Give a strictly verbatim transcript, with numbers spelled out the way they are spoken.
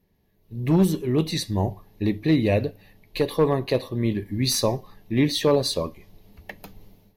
douze lotissement Les Pléiades, quatre-vingt-quatre mille huit cents L'Isle-sur-la-Sorgue